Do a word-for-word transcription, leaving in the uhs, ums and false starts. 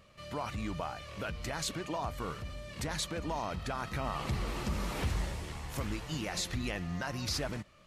Brought to you by the Daspit Law Firm, daspit law dot com. From the E S P N ninety-seven